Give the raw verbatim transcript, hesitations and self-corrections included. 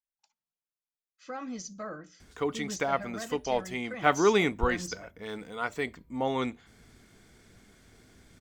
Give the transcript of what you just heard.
From his birth, coaching staff and this football team have really embraced that. And, and I think Mullen